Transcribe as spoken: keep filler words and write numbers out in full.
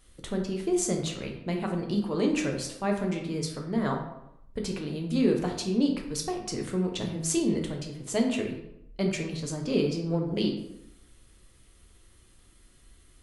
The twenty-fifth century may have an equal interest five hundred years from now, particularly in view of that unique perspective from which I have seen the twenty-fifth century, entering it as I did in one leap.